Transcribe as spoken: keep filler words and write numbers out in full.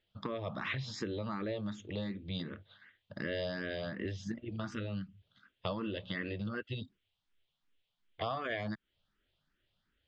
هبقى حاسس ان انا عليا مسؤولية كبيرة. آه ازاي مثلا؟ هقول لك يعني دلوقتي. اه يعني